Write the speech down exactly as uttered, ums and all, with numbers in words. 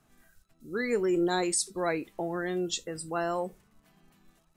Really nice bright orange as well.